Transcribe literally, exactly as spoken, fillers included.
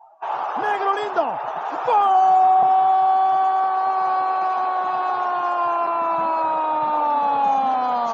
Negro lindo. ¡Gol!